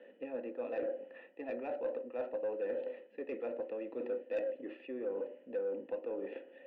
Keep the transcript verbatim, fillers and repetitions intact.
Yeah, they got like they have glass bottle glass bottles there. So you take glass bottle, you go to the tap, you fill your the bottle with